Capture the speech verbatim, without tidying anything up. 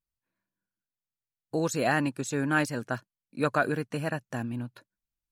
Uusi ääni kysyy naiselta, joka yritti herättää minut.